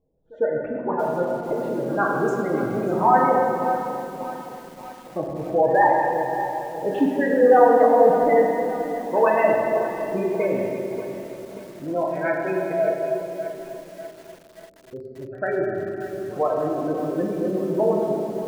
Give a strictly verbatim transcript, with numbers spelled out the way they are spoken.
Certain people have a reputation of not listening and being hard-headed. Some people fall back. If you figure it out on your own, kid, go ahead, be patient. You know, and I think that it's, it's crazy. What, when, when, when, when you go into